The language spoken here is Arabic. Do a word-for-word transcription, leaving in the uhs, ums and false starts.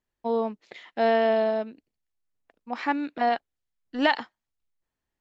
و... آه... محمد آه... لا.